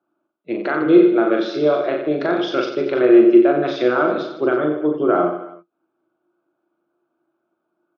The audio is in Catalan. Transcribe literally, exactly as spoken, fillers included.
En canvi, la versió ètnica sosté que la identitat nacional és purament cultural.